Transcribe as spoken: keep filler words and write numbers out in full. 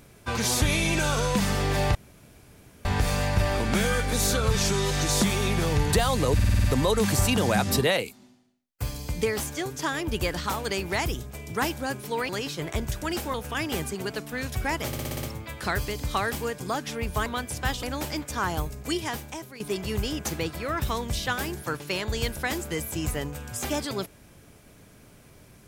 Casino. American Social Casino. Download the Moto Casino app today. There's still time to get holiday ready. Right Rug Flooring and twenty-four financing with approved credit. Carpet, hardwood, luxury, vinyl, special, and tile. We have everything you need to make your home shine for family and friends this season. Schedule a